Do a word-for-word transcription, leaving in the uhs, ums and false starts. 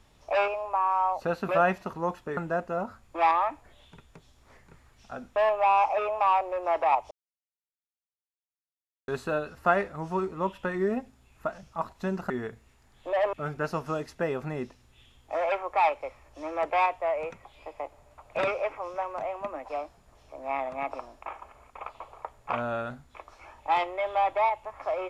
eenmaal... zesenvijftig log dertig? Ja. Nummer eenmaal nummer dertig. Dus uh, vijf, hoeveel logs per uur? achtentwintig uur. Nee. Dat is best wel veel X P, of niet? Even kijken. Nummer dertig is... Even nummer één momentje. Ja, dat gaat niet. Uh. En nummer dertig is